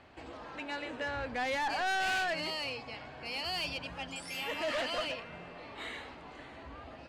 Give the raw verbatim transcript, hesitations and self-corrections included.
Tinggalin tuh gaya euy. Gaya euy jadi panitia euy.